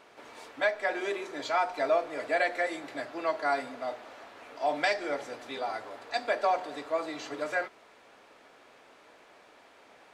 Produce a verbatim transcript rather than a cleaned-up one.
Meg kell őrizni és át kell adni a gyerekeinknek, unokáinknak a megőrzött világot. Ebbe tartozik az is, hogy az ember